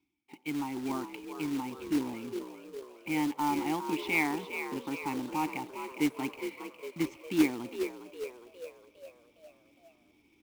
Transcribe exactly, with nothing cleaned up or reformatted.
in my work, in my healing. And um, I also share, for the first time in the podcast, this like this fear, like